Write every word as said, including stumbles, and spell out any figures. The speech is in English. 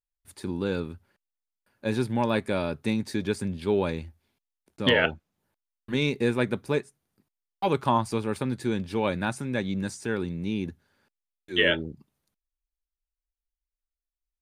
to live. It's just more like a thing to just enjoy. So yeah. for me, it's like the place. All the consoles are something to enjoy, not something that you necessarily need. To, yeah.